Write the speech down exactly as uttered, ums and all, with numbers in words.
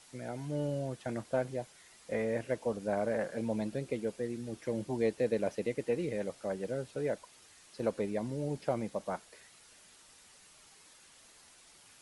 Me da mucha nostalgia es recordar eh, el momento en que yo pedí mucho un juguete de la serie que te dije, de los Caballeros del Zodiaco. Se lo pedía mucho a mi papá.